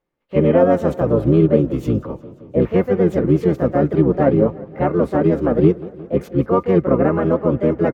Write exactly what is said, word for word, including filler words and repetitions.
generadas hasta dos mil veinticinco. El jefe del Servicio Estatal Tributario, Carlos Arias Madrid, explicó que el programa no contempla